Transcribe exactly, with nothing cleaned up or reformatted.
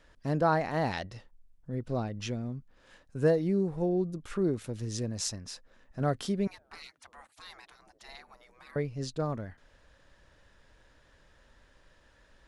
"And I add," replied Joam, "that you hold the proof of his innocence, and are keeping it back to proclaim it on the day when you marry his daughter."